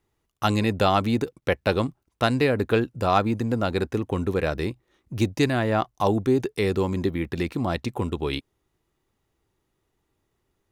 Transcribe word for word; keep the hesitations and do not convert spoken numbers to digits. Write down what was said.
അങ്ങനെ ദാവീദ് പെട്ടകം തന്റെ അടുക്കൽ ദാവീദിന്റെ നഗരത്തിൽ കൊണ്ടുവരാതെ ഗിത്യനായ ഔബേദ് ഏദോമിന്റെ വീട്ടിലേക്ക് മാറ്റി കൊണ്ടുപോയി.